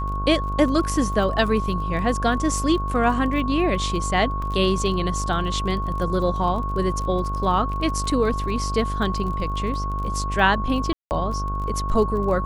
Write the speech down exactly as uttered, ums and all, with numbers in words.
It, it looks as though everything here has gone to sleep for a hundred years, she said, gazing in astonishment at the little hall with its old clock, its two or three stiff hunting pictures, its drab painted walls, its poker work